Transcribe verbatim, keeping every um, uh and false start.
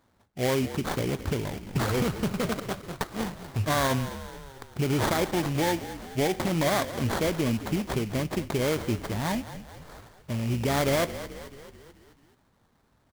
or you could say a pillow. um, the disciples woke, woke him up and said to him, Teacher, don't you care if we die? And he got up